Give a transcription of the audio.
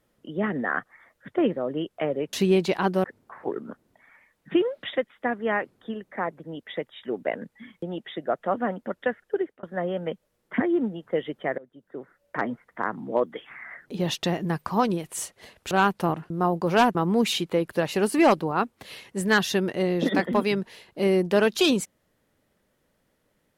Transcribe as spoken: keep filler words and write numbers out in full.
Jana. W tej roli Eryk przyjedzie Ador Kulm. Film przedstawia kilka dni przed ślubem, dni przygotowań, podczas których poznajemy tajemnice życia rodziców państwa młodych. Jeszcze na koniec kurator Małgorzata, mamusi tej, która się rozwiodła, z naszym, że tak powiem, Dorocińskim.